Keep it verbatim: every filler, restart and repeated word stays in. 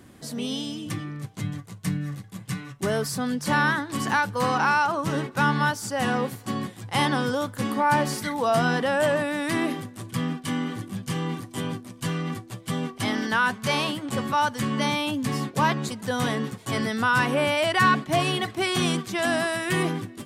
Me. Well, sometimes I go out by myself and I look across the water, and I think of all the things what you're doing, and in my head I paint a picture.